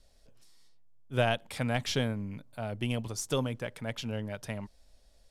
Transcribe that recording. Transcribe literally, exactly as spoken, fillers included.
that connection, uh, being able to still make that connection during that time,